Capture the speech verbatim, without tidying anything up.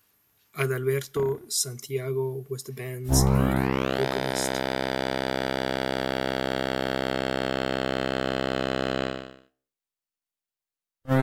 Adalberto Santiago was the band's lead vocalist.